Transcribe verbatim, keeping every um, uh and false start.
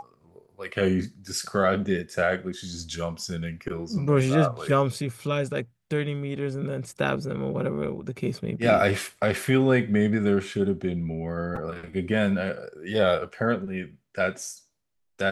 like how you described the attack, like she just jumps in and kills him Bro, like she just that. Like, jumps, she flies like thirty meters and then stabs them or whatever the case may yeah, be. I, f- I feel like maybe there should have been more. Like again, uh, yeah, apparently that's